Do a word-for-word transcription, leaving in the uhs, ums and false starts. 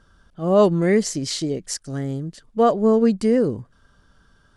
"Oh, mercy," she exclaimed. "What will we do?"